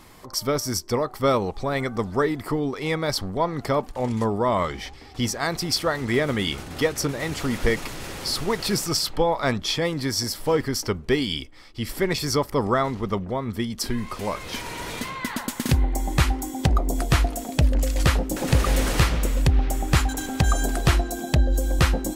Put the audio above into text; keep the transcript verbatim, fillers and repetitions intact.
versus Drukvel, playing at the Raid Call E M S one Cup on Mirage. He's anti-strang the enemy, gets an entry pick, switches the spot and changes his focus to B. He finishes off the round with a one v two clutch.